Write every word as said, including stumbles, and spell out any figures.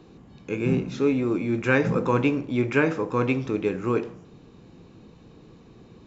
okay so you you drive according you drive according to the road